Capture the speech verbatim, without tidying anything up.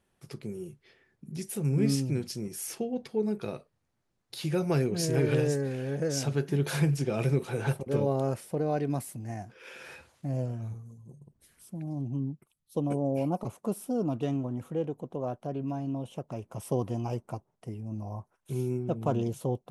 た時に、実は無意識のううん。ちに相当なんか気構えをしながらしええ、喋ってる感じがあるのかなそれと。は、それはありますね。えあえ、ーその、その、なんか複数の言語に触れることが当たり前の社会かそうでないかっていうのは、うーやっぱりん。相